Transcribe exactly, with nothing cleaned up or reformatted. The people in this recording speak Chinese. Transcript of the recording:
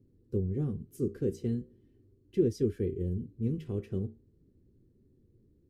董让字克谦，浙秀水人，明朝成